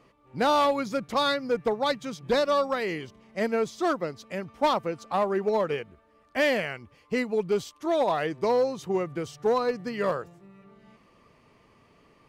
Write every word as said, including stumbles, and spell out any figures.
Now is the time that the righteous dead are raised, and his servants and prophets are rewarded. And he will destroy those who have destroyed the earth.